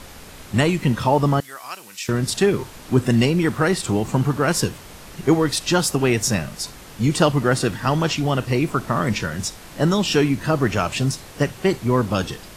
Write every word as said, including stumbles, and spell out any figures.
Now you can call them on your auto insurance too, with the Name Your Price tool from Progressive. It works just the way it sounds. You tell Progressive how much you want to pay for car insurance, and they'll show you coverage options that fit your budget.